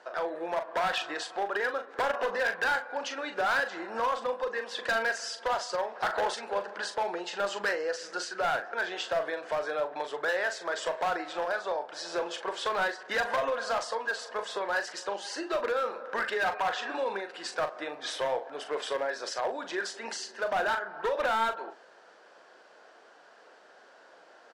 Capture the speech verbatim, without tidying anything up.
alguma parte desse problema para poder dar continuidade. E nós não podemos ficar nessa situação, a qual se encontra principalmente nas U B S da cidade. A gente está vendo fazendo algumas U B S, mas só parede não resolve. Precisamos de profissionais. E a valorização desses profissionais que estão se dobrando, porque a partir do momento que está tendo de sol nos profissionais da saúde, eles têm que se trabalhar dobrado.